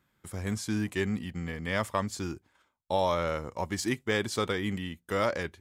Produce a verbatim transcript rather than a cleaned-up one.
fra hans side igen i den øh, nære fremtid. Og, øh, og hvis ikke, hvad er det så, der egentlig gør, at